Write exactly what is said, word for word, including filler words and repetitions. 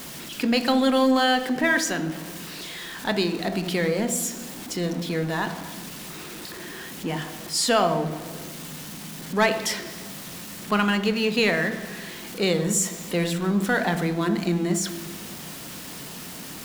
you can make a little uh, comparison. I'd be, I'd be curious to hear that. Yeah, so, right. What I'm going to give you here is there's room for everyone in this